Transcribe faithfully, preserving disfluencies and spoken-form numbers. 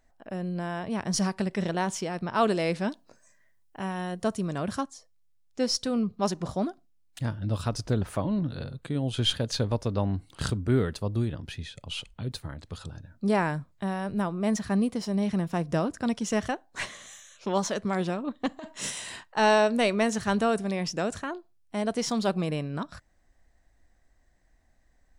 een, uh, ja, een zakelijke relatie uit mijn oude leven, uh, dat die me nodig had. Dus toen was ik begonnen. Ja, en dan gaat de telefoon. Uh, kun je ons eens schetsen wat er dan gebeurt? Wat doe je dan precies als uitvaartbegeleider? Ja, uh, nou, mensen gaan niet tussen negen en vijf dood, kan ik je zeggen. Was het maar zo. uh, nee, mensen gaan dood wanneer ze doodgaan. En dat is soms ook midden in de nacht.